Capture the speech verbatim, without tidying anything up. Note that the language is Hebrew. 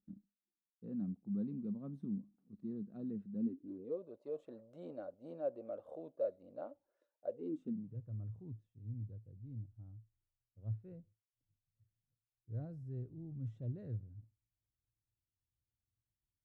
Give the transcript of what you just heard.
כן, המקובלים גם רמזו, אותיות א', ד', נ', י', אותיות של דינה, דינה דמלכותא דינה, הדין של מידת המלכות, שהיא מידת הדין הרפה, ואז הוא משלב